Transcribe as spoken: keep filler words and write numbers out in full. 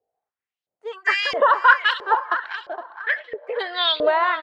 จริงดิคืองงมาก